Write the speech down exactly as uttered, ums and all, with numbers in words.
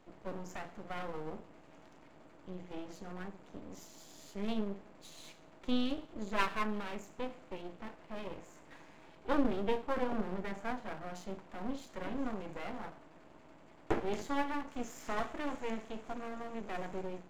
por um certo valor e vejam aqui, gente, que jarra mais perfeita é essa? Eu nem decorei o nome dessa jarra, eu achei tão estranho o nome dela. Deixa eu olhar aqui só para eu ver aqui como é o nome dela direito.